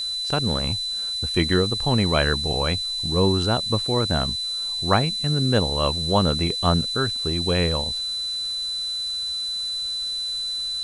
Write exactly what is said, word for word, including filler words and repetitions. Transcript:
Suddenly, the figure of the Pony Rider boy rose up before them, right in the middle of one of the unearthly wails.